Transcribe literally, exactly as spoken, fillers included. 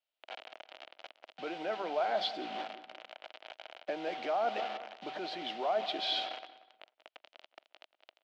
But it never lasted. And that God, because he's righteous,